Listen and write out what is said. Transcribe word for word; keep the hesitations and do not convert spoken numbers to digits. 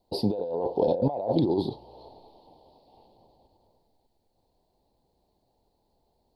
Cinderela, pô, é maravilhoso.